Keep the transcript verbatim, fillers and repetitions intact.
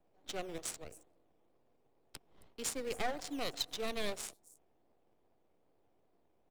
generously. You see, the ultimate generous